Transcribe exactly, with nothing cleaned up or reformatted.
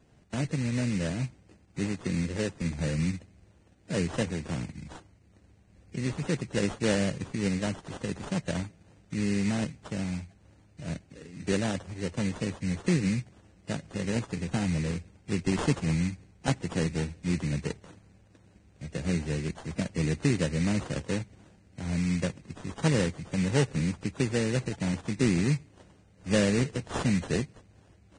I can remember visiting the Herping home oh, several times. It is the sort of place where, if you were invited to stay to supper, you might uh, uh, be allowed to have your conversation with Susan, but uh, the rest of the family would be sitting at the table reading a book. A behaviour which is not really approved of in my circle, um, but it is tolerated from the Herpings because they are recognised to be very eccentric